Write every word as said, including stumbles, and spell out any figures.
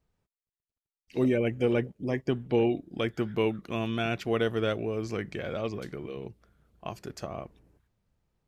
Oh yeah, like the like like the boat like the boat um match, whatever that was. Like yeah, that was like a little off the top.